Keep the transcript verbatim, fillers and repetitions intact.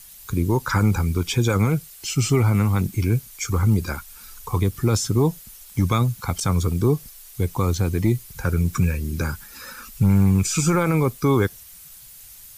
그리고 간담도췌장을 수술하는 일을 주로 합니다. 거기에 플러스로 유방, 갑상선도 외과 의사들이 다루는 분야입니다. 음, 수술하는 것도 외,